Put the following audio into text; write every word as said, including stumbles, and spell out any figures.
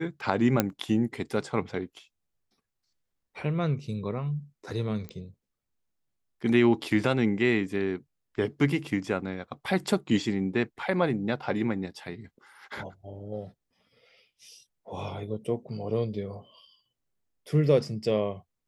다리만 긴 괴짜처럼 살기. 팔만 긴 거랑 다리만 긴. 근데 이거 길다는 게 이제 예쁘게 길지 않아요. 약간 팔척 귀신인데 팔만 있냐 다리만 있냐 차이예요. 어, 와, 이거 조금 어려운데요. 둘 다 진짜